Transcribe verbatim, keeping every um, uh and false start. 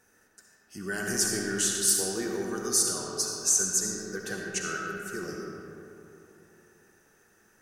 He ran his fingers slowly over the stones, sensing their temperature and feeling them.